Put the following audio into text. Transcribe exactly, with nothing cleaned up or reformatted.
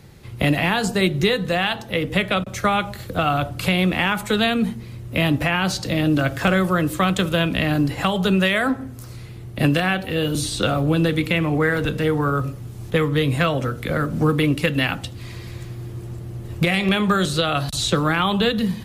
And as they did that, a pickup truck uh, came after them and passed and uh, cut over in front of them and held them there. And that is uh, when they became aware that they were they were being held or, or were being kidnapped. Gang members uh, surrounded